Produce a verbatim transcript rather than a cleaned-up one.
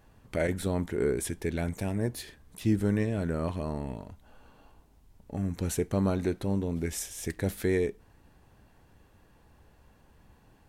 Par exemple, c'était l'Internet qui venait, alors on, on passait pas mal de temps dans des, ces cafés.